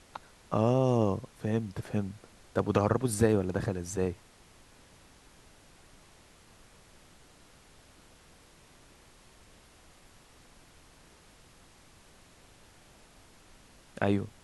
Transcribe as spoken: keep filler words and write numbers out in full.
اه فهمت فهمت. طب وده هربه ازاي ولا دخل ازاي؟ ايوه.